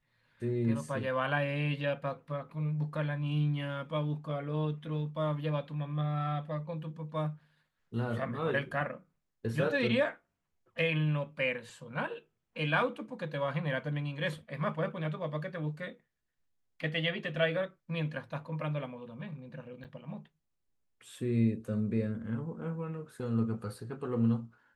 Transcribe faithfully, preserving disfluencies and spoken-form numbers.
Sí, Pero para sí. llevarla a ella, para buscar a la niña, para buscar al otro, para llevar a tu mamá, para con tu papá. O Claro, sea, no, mejor el y- carro. Yo te exacto. diría, en lo personal, el auto porque te va a generar también ingresos. Es más, puedes poner a tu papá que te busque, que te lleve y te traiga mientras estás comprando la moto también, mientras reúnes para la moto. Sí, también. Es, bu- es buena opción. Lo que pasa es que por lo menos